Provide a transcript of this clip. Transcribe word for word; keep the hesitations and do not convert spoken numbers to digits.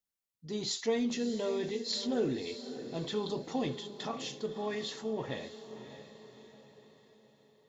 The stranger lowered it slowly until the point touched the boy's forehead.